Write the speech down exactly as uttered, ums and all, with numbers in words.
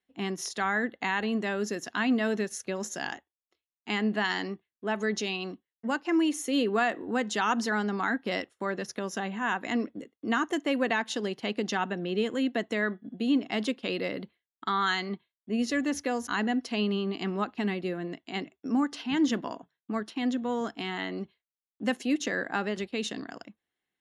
and start adding those as I know this skill set, and then leveraging what can we see, what what jobs are on the market for the skills I have. And not that they would actually take a job immediately, but they're being educated on these are the skills I'm obtaining and what can I do, and and more tangible, more tangible and the future of education, really.